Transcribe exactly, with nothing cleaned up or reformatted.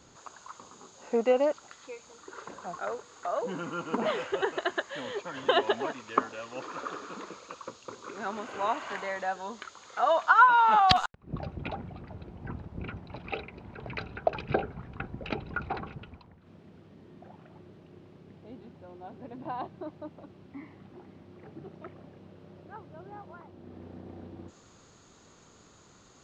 Who did it? Kirsten. Oh, oh. Don't turn you a muddy daredevil. We almost lost the daredevil. Oh, oh! He's just still not gonna paddle. Go, go that way.